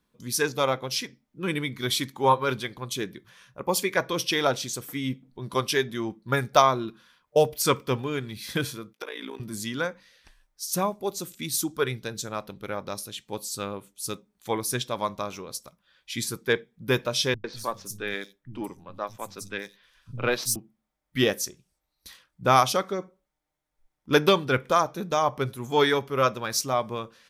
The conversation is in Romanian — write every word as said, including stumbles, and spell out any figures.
visezi doar la concediu. Nu e nimic greșit cu a merge în concediu. Dar poți fi ca toți ceilalți și să fii în concediu mental opt săptămâni, trei luni de zile, sau poți să fii super intenționat în perioada asta și poți să, să folosești avantajul ăsta și să te detașezi față de turmă, da? Față de restul pieței. Da, așa că le dăm dreptate, da, pentru voi e o perioadă mai slabă,